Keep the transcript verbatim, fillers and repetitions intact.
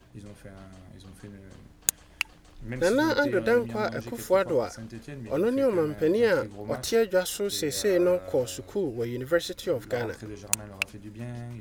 Ils ont fait un, ils ont fait le Nana ando dankwa Akufo-Addo ono ni omampani a otie dwa so sese no course school wa University of Ghana.